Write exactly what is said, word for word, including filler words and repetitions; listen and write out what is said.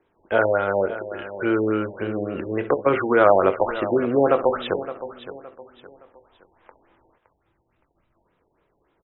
Euh, je, je, je n'ai pas joué à la partie deux ni à la partie un.